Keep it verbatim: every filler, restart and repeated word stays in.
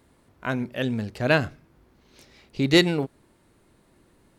عن علم الكلام. He didn't